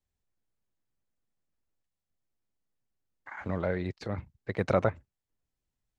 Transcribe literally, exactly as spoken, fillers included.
Ah, no la he visto. ¿De qué trata?